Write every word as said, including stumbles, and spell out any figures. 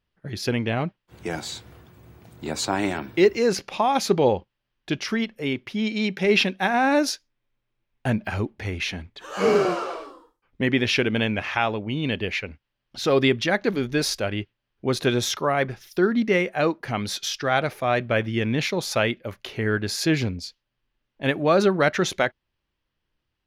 Are you sitting down? Yes. Yes, I am. It is possible to treat a P E patient as an outpatient. Maybe this should have been in the Halloween edition. So the objective of this study was to describe thirty-day outcomes stratified by the initial site of care decisions. And it was a retrospective